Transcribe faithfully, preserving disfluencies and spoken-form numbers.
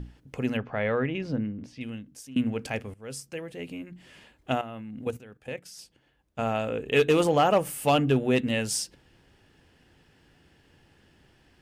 putting their priorities and seeing, seeing what type of risks they were taking um, with their picks. Uh, it, it was a lot of fun to witness